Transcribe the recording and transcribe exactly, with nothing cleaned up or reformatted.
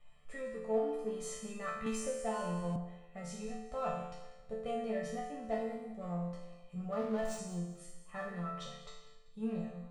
True, the gold fleece may not be so valuable as you had thought it, but then there is nothing better in the world, and one must needs have an object, you know.